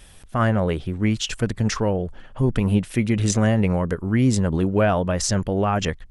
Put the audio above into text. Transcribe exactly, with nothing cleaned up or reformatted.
Finally, he reached for the control, hoping he'd figured his landing orbit reasonably well by simple logic.